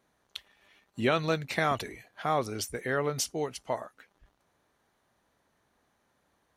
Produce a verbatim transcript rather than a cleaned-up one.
Yunlin County houses the Airland Sports Park.